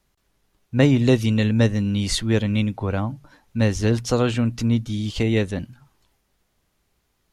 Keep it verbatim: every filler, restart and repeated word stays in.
Ma yella d inelmaden n yiswiren ineggura, mazal ttrajun-ten-id yikayaden.